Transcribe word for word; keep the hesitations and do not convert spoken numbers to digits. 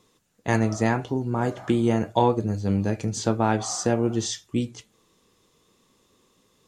An example might be an organism that can survive several discrete